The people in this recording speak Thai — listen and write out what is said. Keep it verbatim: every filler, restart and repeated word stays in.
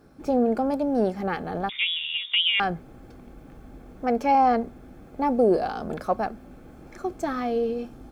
จริงมันก็ไม่ได้มีขนาดนั้นละมันแค่น่าเบื่อเหมือนเขาแบบเข้าใจ